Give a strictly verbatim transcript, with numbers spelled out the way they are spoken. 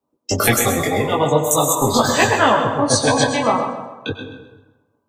Du kriegst so 'n Gerät, aber sonst ist alles gut. Genau, muss muss immer.